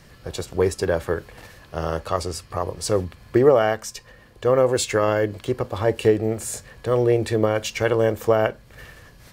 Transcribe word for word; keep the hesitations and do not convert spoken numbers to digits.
That's just wasted effort, uh, causes problems. So be relaxed, don't overstride, keep up a high cadence, don't lean too much, try to land flat.